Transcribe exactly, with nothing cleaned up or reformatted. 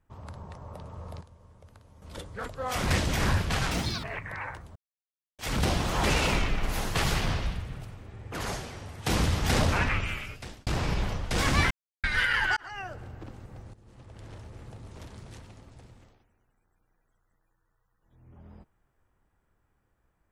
Get back!